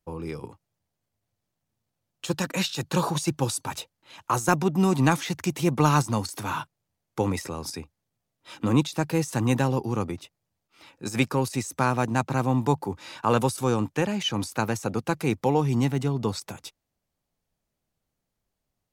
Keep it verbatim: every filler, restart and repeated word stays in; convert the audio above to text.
Čo tak ešte trochu si pospať a zabudnúť na všetky tie bláznovstvá, pomyslel si. No nič také sa nedalo urobiť. Zvykol si spávať na pravom boku, ale vo svojom terajšom stave sa do takej polohy nevedel dostať.